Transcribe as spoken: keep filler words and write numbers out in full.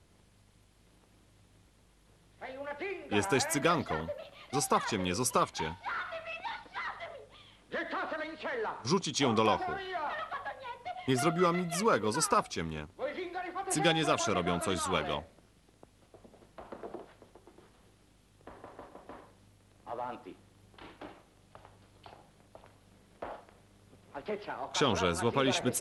Jesteś cyganką. Zostawcie mnie, zostawcie. Wrzucić ją do lochu. Nie zrobiłam nic złego, zostawcie mnie. Cyganie zawsze robią coś złego. Książę, złapaliśmy